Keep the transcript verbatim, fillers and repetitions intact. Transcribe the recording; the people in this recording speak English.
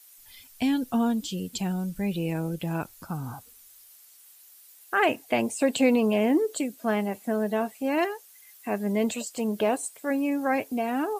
and on g town radio dot com. Hi, thanks for tuning in to Planet Philadelphia. Have an interesting guest for you right now.